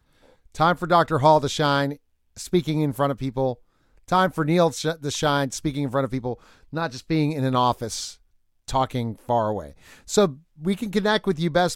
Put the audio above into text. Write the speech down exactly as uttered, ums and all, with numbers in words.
Time for Doctor Hall to shine, speaking in front of people. Time for Neil to shine, speaking in front of people, not just being in an office talking far away. So we can connect with you best